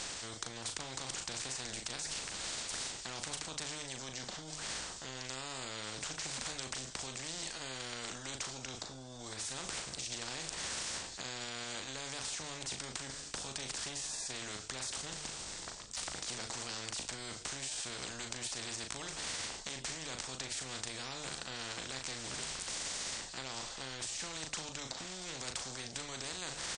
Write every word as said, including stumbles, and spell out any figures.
ne commence pas encore tout à fait celle du casque. Alors pour se protéger au niveau du cou, on a euh, toute une panoplie de produits, euh, le tour de cou euh, simple, je dirais. Euh, la version un petit peu plus protectrice, c'est le plastron, qui va couvrir un petit peu plus euh, le buste et les épaules, et puis la protection intégrale, euh, la cagoule. Alors euh, sur les tours de cou, on va trouver deux modèles.